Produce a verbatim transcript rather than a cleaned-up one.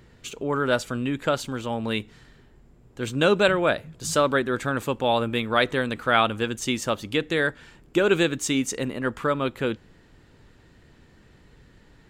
order. That's for new customers only. There's no better way to celebrate the return of football than being right there in the crowd, and Vivid Seats helps you get there. Go to Vivid Seats and enter promo code